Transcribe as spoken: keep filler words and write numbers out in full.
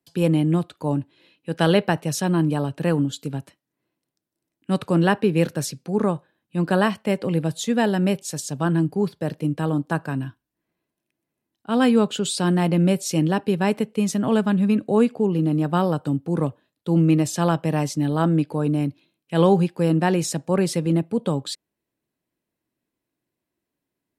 pieneen notkoon, jota lepät ja sananjalat reunustivat. Notkon läpi virtasi puro, jonka lähteet olivat syvällä metsässä vanhan Cuthbertin talon takana. Alajuoksussaan näiden metsien läpi väitettiin sen olevan hyvin oikullinen ja vallaton puro, tummine salaperäisine lammikoineen ja louhikkojen välissä porisevine putouksi.